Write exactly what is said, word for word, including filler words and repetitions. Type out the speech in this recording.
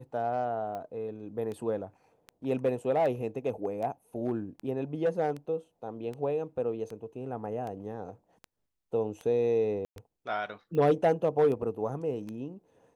está el Venezuela. Y el Venezuela hay gente que juega full. Y en el Villasantos también juegan, pero Villasantos tiene la malla dañada. Entonces, claro, no hay tanto apoyo, pero tú vas a Medellín,